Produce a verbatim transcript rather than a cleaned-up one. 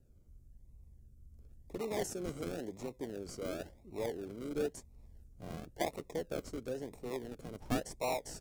Pretty nice in the hand. The jimping is uh, right where you need it. Uh, pocket clip actually doesn't create any kind of hot spots